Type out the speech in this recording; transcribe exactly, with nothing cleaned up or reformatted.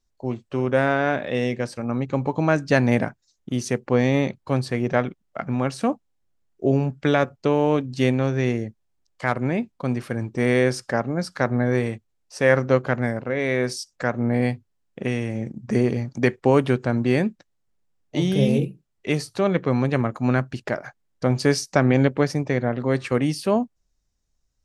cultura eh, gastronómica un poco más llanera y se puede conseguir al almuerzo un plato lleno de carne, con diferentes carnes, carne de cerdo, carne de res, carne eh, de, de pollo también. Ok. Y esto le podemos llamar como una picada. Entonces también le puedes integrar algo de chorizo